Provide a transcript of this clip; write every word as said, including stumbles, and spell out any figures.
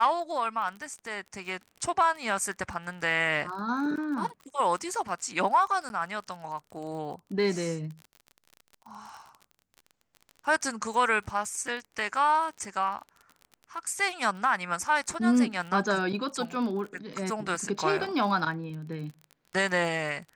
나오고 얼마 안 됐을 때 되게 초반이었을 때 봤는데 아, 아, 그걸 어디서 봤지? 영화관은 아니었던 것 같고. 네네. 아, 하여튼 그거를 봤을 때가 제가 학생이었나 아니면 사회 음, 초년생이었나 그 맞아요. 이것도 좀, 정, 오, 그 예, 정도였을 그렇게 거예요. 최근 영화는 아니에요. 네. 네네.